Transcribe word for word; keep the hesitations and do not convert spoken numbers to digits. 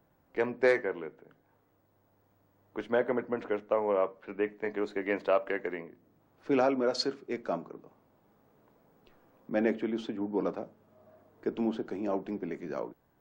कि हम तय कर लेते हैं, कुछ मैं कमिटमेंट करता हूं और आप फिर देखते हैं कि उसके अगेंस्ट आप क्या करेंगे। फिलहाल मेरा सिर्फ एक काम कर दो। मैंने एक्चुअली उससे झूठ बोला था कि तुम उसे कहीं आउटिंग पे लेके जाओगे।